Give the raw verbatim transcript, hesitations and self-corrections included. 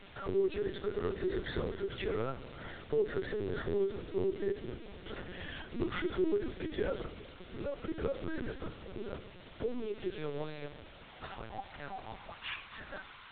Получилось фотографии писался вчера. Полсовсем сложно, бывший футболистский театр. Да, прекрасное место. Да. Помните же мы...